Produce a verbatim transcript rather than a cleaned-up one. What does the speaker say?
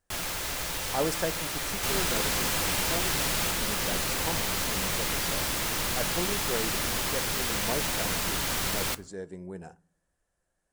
I was taking particular notice of the performance of David's confidence in this episode. I fully agree that he was definitely the most talented, most deserving winner.